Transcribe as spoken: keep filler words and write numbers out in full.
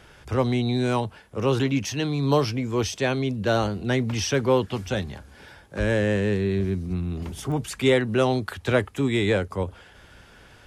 promieniują rozlicznymi możliwościami dla najbliższego otoczenia. Słupski Elbląg traktuje jako